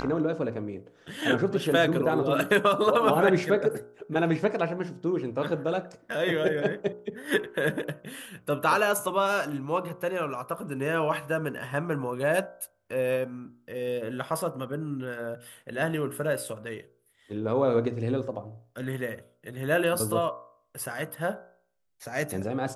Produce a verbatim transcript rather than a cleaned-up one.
الشناوي اللي واقف ولا كان مين؟ انا ما شفتش مش الفيديو فاكر بتاعنا والله طول. والله ما وانا مش فاكر. فاكر، ما انا مش فاكر عشان ما شفتوش، انت واخد بالك؟ ايوه ايوه ايوه. طب تعالى يا اسطى بقى المواجهه التانيه، واللي اعتقد ان هي واحده من اهم المواجهات أم، أه، اللي حصلت ما بين أه، الاهلي والفرق السعوديه. اللي هو واجهة الهلال طبعا. الهلال الهلال يا بالظبط. اسطى، ساعتها كان ساعتها زي ما